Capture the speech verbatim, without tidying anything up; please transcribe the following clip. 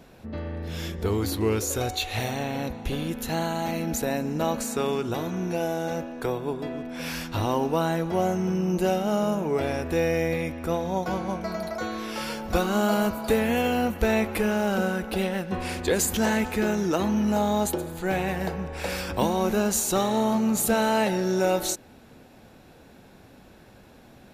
Those were such happy times and not so long ago. How I wonder where they gone. But they're back again, just like a long lost friend. All the songs I love